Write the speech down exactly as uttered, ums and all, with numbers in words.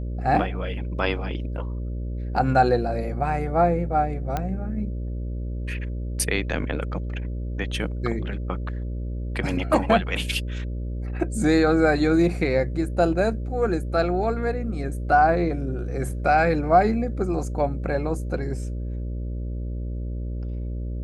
¿Eh? Bye, bye, bye, bye, no. Ándale, la de bye, bye, bye, bye, bye. Sí, también lo compré. De hecho, sí. compré el pack que venía con Wolverine. Sí, o sea, yo dije, aquí está el Deadpool, está el Wolverine y está el, está el baile, pues los compré los tres.